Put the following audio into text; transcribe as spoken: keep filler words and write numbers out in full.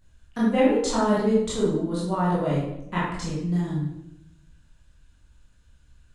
I'm very tired of it too was wide awake, active Nan.